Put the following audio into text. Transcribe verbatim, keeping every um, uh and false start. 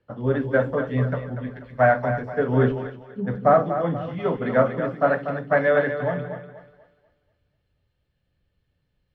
dessa audiência pública que vai acontecer hoje. Deputado, bom dia, obrigado por estar aqui no painel eletrônico.